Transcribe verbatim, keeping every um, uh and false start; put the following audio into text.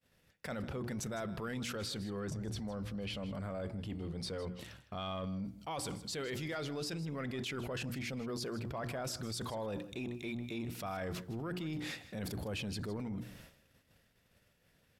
kind of poke into that brain trust of yours and get some more information on, on how I can keep moving. So um, awesome. So if you guys are listening, you want to get your question featured on the Real Estate Rookie podcast, give us a call at eight eight eight five rookie. And if the question is a good one,